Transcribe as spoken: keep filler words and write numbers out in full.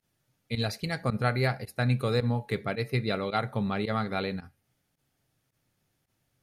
En la esquina contraria está Nicodemo que parece dialogar con María Magdalena.